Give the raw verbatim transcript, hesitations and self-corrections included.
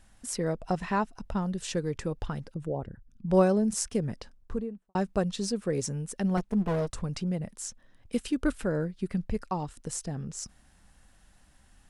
syrup of half a pound of sugar to a pint of water. Boil and skim it. Put in five bunches of raisins and let them boil twenty minutes. If you prefer, you can pick off the stems.